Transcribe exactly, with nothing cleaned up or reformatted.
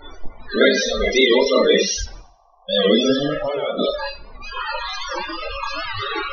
Grace repetido otra vez. Me voy a